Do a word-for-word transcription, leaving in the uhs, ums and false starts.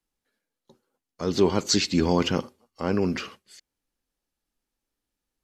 Also hat sich die heute einundvierzig